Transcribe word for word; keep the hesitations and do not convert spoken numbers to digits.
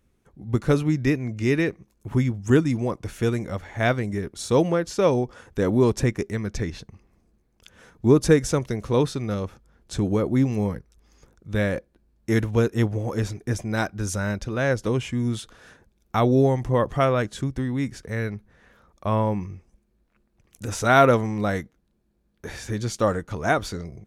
Because we didn't get it, we really want the feeling of having it, so much so that we'll take an imitation. We'll take something close enough to what we want that it it won't it's, it's not designed to last. Those shoes, I wore them for probably like two three weeks, and um the side of them, like, they just started collapsing.